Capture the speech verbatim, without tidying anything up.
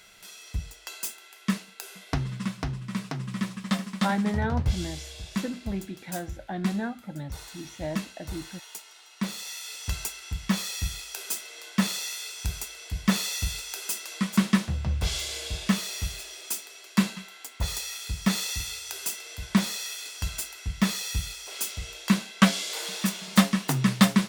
I'm an alchemist simply because I'm an alchemist, he said as he proceeded.